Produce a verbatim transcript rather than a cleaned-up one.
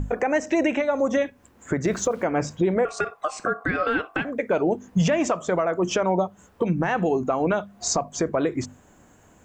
Chemistry दिखेगा मुझे, physics और केमिस्ट्री में अटेम्प्ट करूं, यही सबसे बड़ा क्वेश्चन होगा। तो मैं बोलता हूं ना, सबसे पहले इस